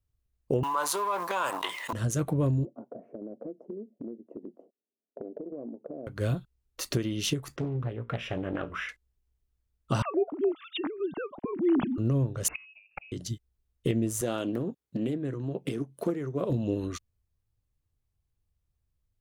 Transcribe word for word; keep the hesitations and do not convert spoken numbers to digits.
Omu mazooba agandi nihaza kubamu akashana kakye n'ebicu bikye kwonka Orwamukaaga tituriishe kutungayo kashana na busha munonga egi emizaano n'emirimo erikukorerwa omu nju.